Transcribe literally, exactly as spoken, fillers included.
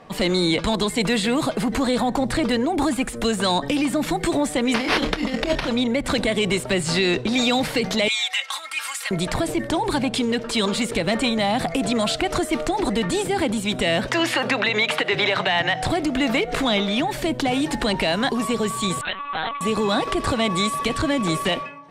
En famille, pendant ces deux jours, vous pourrez rencontrer de nombreux exposants et les enfants pourront s'amuser sur plus de quatre mille mètres carrés d'espace jeu. Lyon fête l'Aïd. Rendez-vous samedi trois septembre avec une nocturne jusqu'à vingt et une heures et dimanche quatre septembre de dix heures à dix-huit heures. Tous au double mixte de Villeurbanne. w w w point lyon fête laïd point com ou zéro six zéro un quatre-vingt-dix quatre-vingt-dix.